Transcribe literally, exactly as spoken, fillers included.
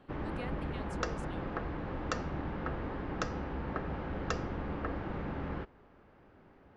Again, the answer is no.